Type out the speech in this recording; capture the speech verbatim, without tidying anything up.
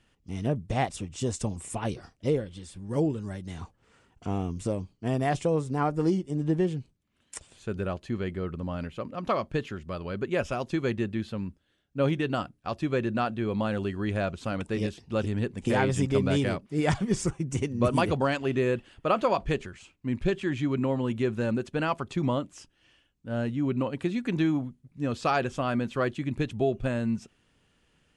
Man, their bats are just on fire. They are just rolling right now. Um, so, man, Astros now have the lead in the division. Said that Altuve go to the minors. So I'm, I'm talking about pitchers, by the way. But, yes, Altuve did do some – no, he did not. Altuve did not do a minor league rehab assignment. They yeah. just let him hit in the cage and come back out. It. He obviously didn't But Michael it. Brantley did. But I'm talking about pitchers. I mean, pitchers you would normally give them – that's been out for two months. Uh, you would know – because you can do, you know, side assignments, right? You can pitch bullpens.